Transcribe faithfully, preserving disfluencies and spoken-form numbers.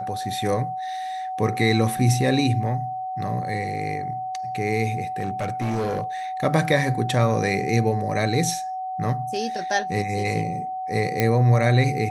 posición, porque el oficialismo, ¿no? Eh, que es este, el partido, capaz que has escuchado de Evo Morales, ¿no? Sí, total, sí, sí. Eh, eh, Evo Morales